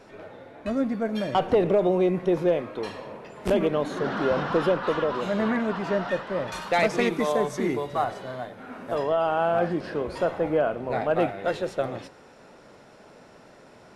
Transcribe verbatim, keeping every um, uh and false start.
Ma non ti permetto. A te proprio non ti sento. Non è che non sentire, non ti sento proprio. Ma nemmeno ti sento a te. Dai, basta Pippo, che ti stai zitto. Basta, dai. Oh, va, Ciccio, state chiaro, ma te lascia stare.